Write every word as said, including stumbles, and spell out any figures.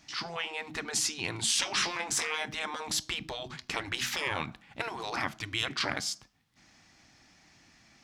destroying intimacy and social anxiety amongst people can be found and will have to be addressed.